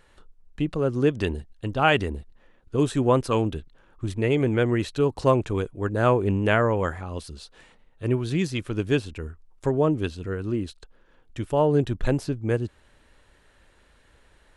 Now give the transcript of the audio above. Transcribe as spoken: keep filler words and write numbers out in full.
People had lived in it and died in it. Those who once owned it, whose name and memory still clung to it, were now in narrower houses, and it was easy for the visitor, for one visitor at least, to fall into pensive meditation.